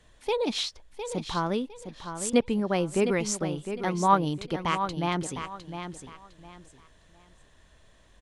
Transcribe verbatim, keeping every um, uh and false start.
Finished, Finished, said Polly, said Polly, snipping away vigorously, snipping away vigorously and longing to get back to Mamsie.